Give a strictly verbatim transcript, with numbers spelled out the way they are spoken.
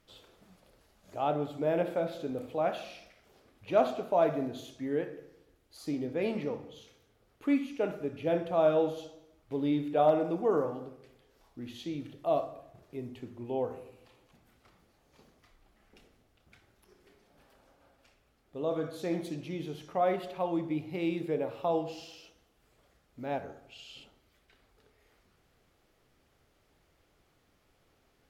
God was manifest in the flesh, justified in the Spirit, seen of angels, preached unto the Gentiles, believed on in the world, received up into glory. Beloved saints in Jesus Christ, how we behave in a house matters.